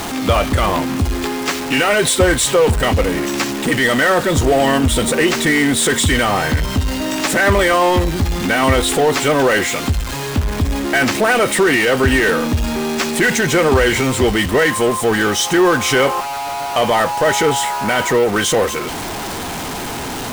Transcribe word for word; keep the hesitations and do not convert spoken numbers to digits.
dot com. United States Stove Company, keeping Americans warm since eighteen sixty-nine. Family owned, now in its fourth generation. And plant a tree every year. Future generations will be grateful for your stewardship of our precious natural resources.